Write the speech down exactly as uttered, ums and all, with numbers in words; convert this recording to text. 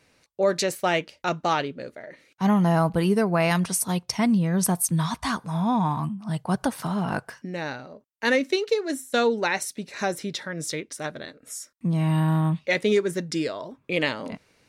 or just like a body mover? I don't know, but either way, I'm just like, ten years, that's not that long. Like, what the fuck? No. And I think it was so less because he turned state's evidence. Yeah. I think it was a deal, you know?